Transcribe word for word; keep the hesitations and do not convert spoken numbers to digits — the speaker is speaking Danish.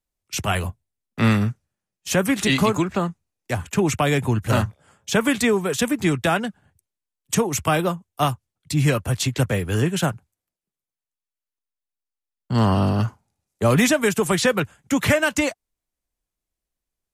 sprækker. Mm. Så vil det I, kun... I guldpladen? Ja, to sprækker i guldpladen. Ja. Så vil det jo, så vil det jo danne to sprækker af de her partikler bagved, ikke sandt? Ja. Jo, ligesom hvis du for eksempel... Du kender det